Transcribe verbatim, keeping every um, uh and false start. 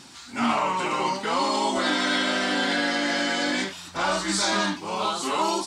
No, don't go away as we sample those